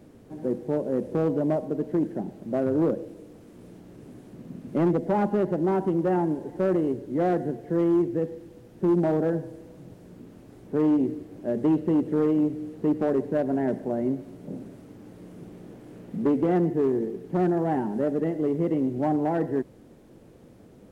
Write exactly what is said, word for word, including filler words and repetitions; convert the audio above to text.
They pull, it pulls them up by the tree trunk, by the root. In the process of knocking down thirty yards of trees, this two-motor, three uh, D C three C forty-seven airplane began to turn around, evidently hitting one larger